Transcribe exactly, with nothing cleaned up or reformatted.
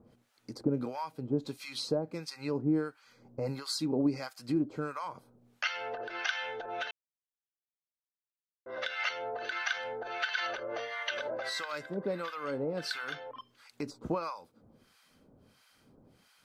It's going to go off in just a few seconds, and you'll hear, and you'll see what we have to do to turn it off. So I think I know the right answer. It's twelve.